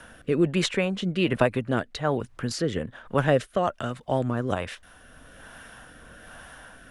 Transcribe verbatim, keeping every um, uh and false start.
It would be strange indeed if I could not tell with precision what I have thought of all my life.